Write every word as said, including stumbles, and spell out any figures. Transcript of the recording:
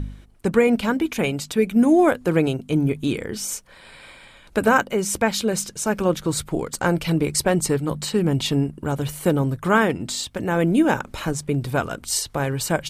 The brain can be trained to ignore the ringing in your ears, but that is specialist psychological support and can be expensive, not to mention rather thin on the ground. But now a new app has been developed by a research